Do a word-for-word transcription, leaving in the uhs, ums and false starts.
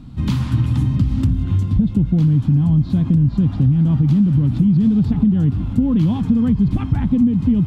Pistol formation now on second and six. The handoff again to Brooks. He's into the secondary. forty off to the races. Cut back in midfield.